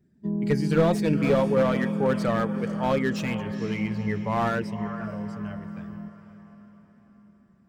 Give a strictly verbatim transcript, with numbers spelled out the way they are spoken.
Because these are also going to be all where all your chords are with all your changes, whether you're using your bars and your pedals and everything.